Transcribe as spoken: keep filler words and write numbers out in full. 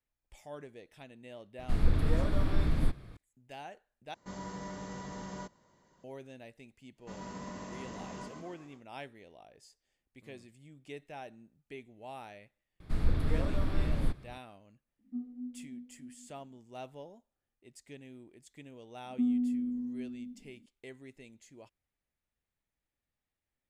part of it kind of nailed down. That that more than I think people realize, and more than even I realize, because mm. if you get that big why really nailed down to to some level, it's gonna it's gonna allow you to really take everything to a